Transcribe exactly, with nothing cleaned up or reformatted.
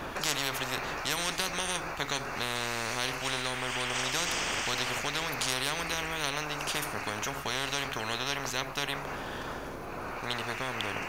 خیلی بفرستید. یه مدت ما با پکاپ هری پول لامبر بالا میداد با دیگه خودمون گریه‌مون در میاد. الان دیگه کیف میکنیم چون فایر داریم، تورنادو داریم، زپ داریم، مینی پکاپ هم داریم.